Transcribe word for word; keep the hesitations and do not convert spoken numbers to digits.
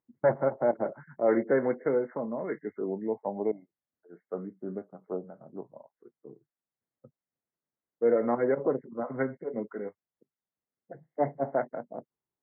Ahorita hay mucho de eso, ¿no? De que según los hombres están diciendo que no pueden ganarlo, no, pues todo. Pero no, yo personalmente no creo.